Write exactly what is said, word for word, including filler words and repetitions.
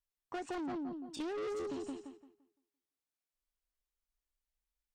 午前じゅうにじです。